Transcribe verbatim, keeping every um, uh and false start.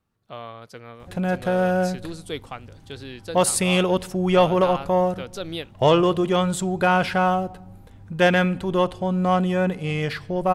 呃整个整个尺度是最宽的，就是正常的正面。Hallod ugyan zúgását, de nem tudod honnan jön és hova.